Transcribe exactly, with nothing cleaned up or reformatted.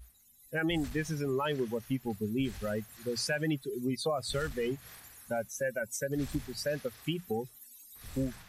I mean, this is in line with what people believe, right? The seventy-two, we saw a survey that said that seventy-two percent of people who